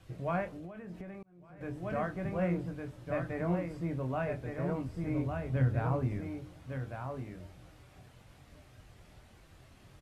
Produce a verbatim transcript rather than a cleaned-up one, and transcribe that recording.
Why? What is getting them to this what dark getting place them to this dark that they don't place see the light, that they, that they don't see the light, their value, their value.